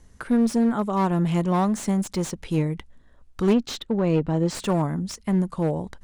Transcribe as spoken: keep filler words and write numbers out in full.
crimson of autumn had long since disappeared, bleached away by the storms and the cold.